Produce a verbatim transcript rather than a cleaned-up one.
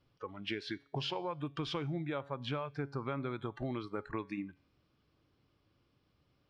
të mëngjesit. Kosova do të pësoj humbja afatgjate të vendeve të punës dhe prodhimit.